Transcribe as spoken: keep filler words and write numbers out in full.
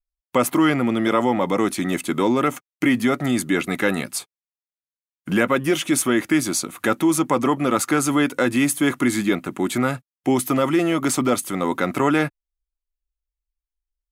Построенному на мировом обороте нефтедолларов придет неизбежный конец. Для поддержки своих тезисов Катузо подробно рассказывает о действиях президента Путина по установлению государственного контроля